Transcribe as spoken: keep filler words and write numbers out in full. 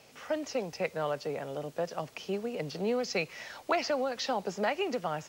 printing technology and a little bit of Kiwi ingenuity. Weta Workshop is making devices